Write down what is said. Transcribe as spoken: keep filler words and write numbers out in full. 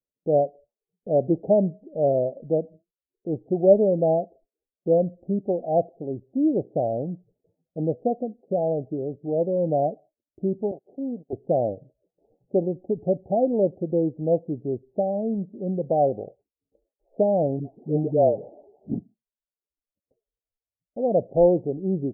that uh, becomes, uh, that as to whether or not then people actually see the signs. And the second challenge is whether or not people heed the signs. So the, t- the title of today's message is Signs in the Bible. Signs in the Bible. I want to pose an easy